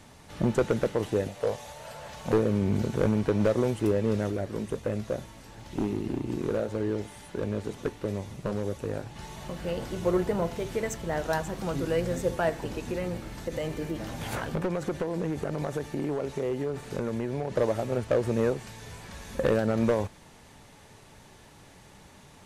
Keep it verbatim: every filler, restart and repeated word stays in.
un setenta por ciento, en, en entenderlo un cien y en hablarlo un setenta por ciento. Y gracias a Dios en ese aspecto no, no me batallaba. Ok, y por último, ¿qué quieres que la raza, como tú le dices, sepa de ti? ¿Qué quieren que te identifiquen? No, pues más que todo mexicano, más aquí, igual que ellos, en lo mismo, trabajando en Estados Unidos, eh, ganando